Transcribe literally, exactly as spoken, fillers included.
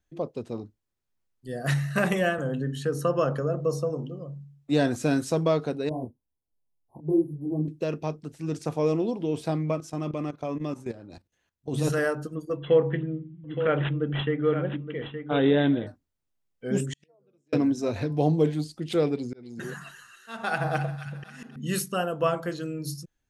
patlatalım. Ya, yani öyle bir şey sabaha kadar basalım değil mi? Yani sen sabaha kadar yani bu dinamitler patlatılırsa falan olur da o sen ba- sana bana kalmaz yani. O Biz zaten hayatımızda torpilin yukarısında bir şey görmedik ki. ha yani. Öyle bir Uskuçu alırız yanımıza. Bombacı uskuçu alırız yanımıza. yüz tane bankacının üstünde